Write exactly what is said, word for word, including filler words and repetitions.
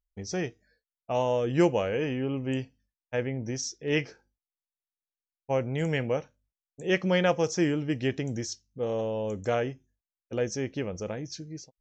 चाहिँ यो भयो है, you will be having this egg for new member. एक महिनापछि you will be getting this guy, यसलाई चाहिँ के भन्छ राइचुकी